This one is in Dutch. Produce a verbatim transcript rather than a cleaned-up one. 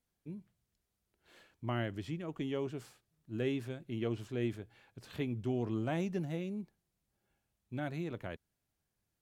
Hm? Maar we zien ook in Jozef leven, in Jozefs leven, het ging door lijden heen naar heerlijkheid.